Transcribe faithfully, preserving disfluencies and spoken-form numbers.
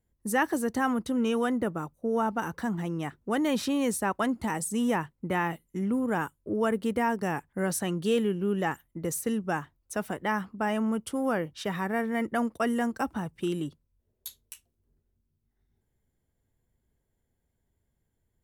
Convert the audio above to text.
za ka zata mutum ne wanda ba kowa ba a kan hanya. Wannan shine saƙon ta'aziyya da Lura, uwar gida ga Rosangeli Lula da Silva, ta faɗa bayan mutuwar shahararren ɗan ƙwallon ƙafa Pele.